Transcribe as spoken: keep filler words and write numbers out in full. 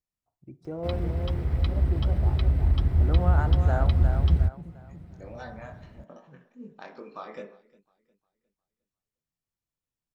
Đi chơi, đúng á anh sao sao sao Đúng anh á. Anh cũng hỏi cần